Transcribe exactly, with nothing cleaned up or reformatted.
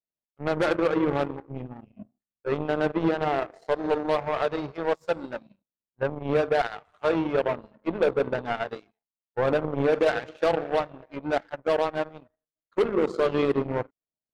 أما بعد أيها المؤمنون، فإن نبينا صلى الله عليه وسلم لم يدع خيرا إلا دلنا عليه، ولم يدع شرا إلا حذرنا منه. كل صغير